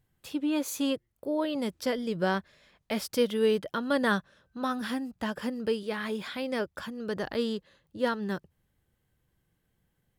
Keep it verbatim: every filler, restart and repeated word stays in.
ꯊꯤꯕꯤ ꯑꯁꯤ ꯀꯣꯏꯅ ꯆꯠꯂꯤꯕ ꯑꯦꯁꯇꯦꯔꯣꯏꯗ ꯑꯃꯅ ꯃꯥꯡꯍꯟ ꯇꯥꯛꯍꯟꯕ ꯌꯥꯏ ꯍꯥꯏꯅ ꯈꯟꯕꯗ ꯑꯩ ꯌꯥꯝꯅ